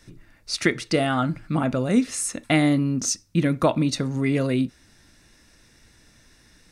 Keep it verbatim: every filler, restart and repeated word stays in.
stripped down my beliefs and, you know, got me to really